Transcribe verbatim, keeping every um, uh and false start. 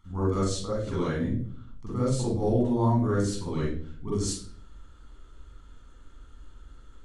were thus speculating, the vessel bowled along gracefully with a